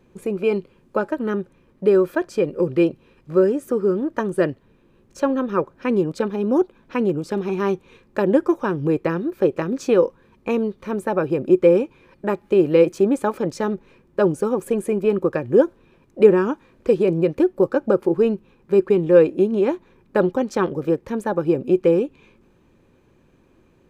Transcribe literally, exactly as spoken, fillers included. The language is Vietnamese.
sinh viên qua các năm đều phát triển ổn định với xu hướng tăng dần. Trong năm học hai nghìn không trăm hai mươi mốt hai nghìn không trăm hai mươi hai, cả nước có khoảng mười tám phẩy tám triệu em tham gia bảo hiểm y tế, đạt tỷ lệ chín mươi sáu phần trăm tổng số học sinh sinh viên của cả nước. Điều đó thể hiện nhận thức của các bậc phụ huynh về quyền lợi, ý nghĩa, tầm quan trọng của việc tham gia bảo hiểm y tế